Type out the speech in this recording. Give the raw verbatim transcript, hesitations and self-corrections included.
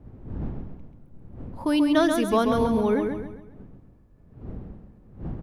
শূন্য জীৱন অ মোৰ